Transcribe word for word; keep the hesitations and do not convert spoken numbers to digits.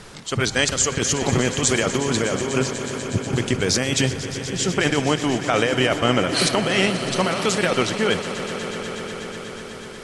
Senhor presidente, na sua pessoa, cumprimento todos os vereadores, vereadoras, o público aqui presente. Me surpreendeu muito o Caleb e a Pâmela. Eles estão bem, hein? Eles estão melhor que os vereadores aqui, ué.